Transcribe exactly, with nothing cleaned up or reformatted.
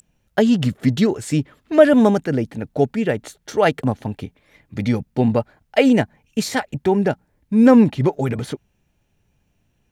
ꯑꯩꯒꯤ ꯚꯤꯗꯤꯑꯣ ꯑꯁꯤ ꯃꯔꯝ ꯑꯃꯠꯇ ꯂꯩꯇꯅ ꯀꯣꯄꯤꯔꯥꯏꯠ ꯁ꯭ꯇ꯭ꯔꯥꯏꯛ ꯑꯃ ꯐꯪꯈꯤ꯫ ꯚꯤꯗꯤꯑꯣ ꯄꯨꯝꯕ ꯑꯩꯅ ꯏꯁꯥ-ꯏꯇꯣꯝꯗ ꯅꯝꯈꯤꯕ ꯑꯣꯏꯔꯕꯁꯨ꯫